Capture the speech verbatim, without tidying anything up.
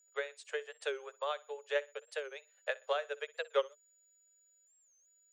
Grant's Treasure two with Michael Jackman touring and play the victim.